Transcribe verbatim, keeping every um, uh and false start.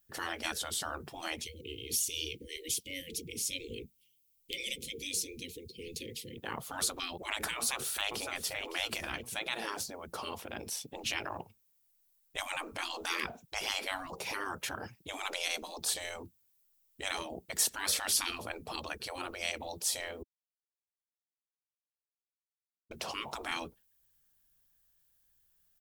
kind of gets to a certain point, and you see Rey Mysterio to be someone. You need to put this in different context right now. First of all, when it comes to faking it till you make it, I think it has to do with confidence in general. You want to build that behavioral character. You want to be able to, you know, express yourself in public. You want to be able to talk about